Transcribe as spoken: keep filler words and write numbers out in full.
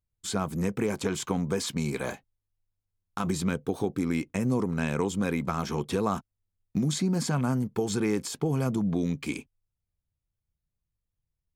sa v nepriateľskom vesmíre. Aby sme pochopili enormné rozmery vášho tela, musíme sa naň pozrieť z pohľadu bunky.